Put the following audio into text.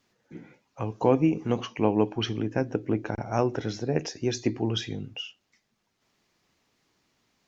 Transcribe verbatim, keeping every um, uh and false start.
El codi no exclou la possibilitat d'aplicar altres drets i estipulacions.